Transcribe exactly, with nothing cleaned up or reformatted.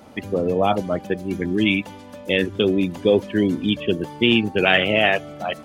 because a lot of them I couldn't even read. And so we go through each of the scenes that I had. I